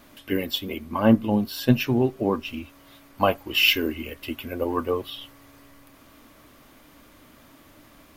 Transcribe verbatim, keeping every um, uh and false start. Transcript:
Experiencing a mind-blowing sensual orgy, Mike was sure he had taken an overdose.